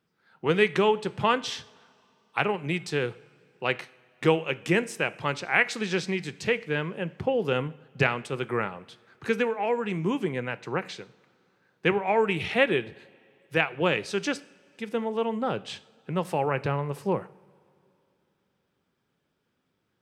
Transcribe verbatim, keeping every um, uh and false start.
When they go to punch, I don't need to like go against that punch. I actually just need to take them and pull them down to the ground because they were already moving in that direction. They were already headed that way. So just give them a little nudge and they'll fall right down on the floor.